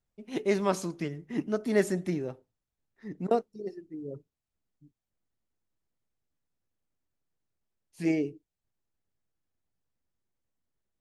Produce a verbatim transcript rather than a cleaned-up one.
Es más útil. No tiene sentido. No tiene sentido. Sí,